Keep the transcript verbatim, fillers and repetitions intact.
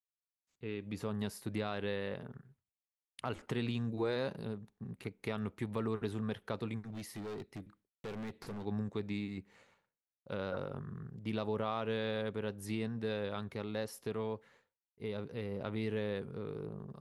e bisogna studiare altre lingue eh, che, che hanno più valore sul mercato linguistico e ti permettono comunque di, ehm, di lavorare per aziende anche all'estero e, a- e avere eh,